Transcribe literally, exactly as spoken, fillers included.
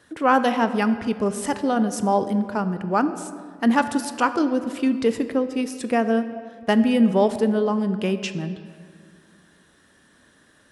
I'd rather have young people settle on a small income at once and have to struggle with a few difficulties together than be involved in a long engagement.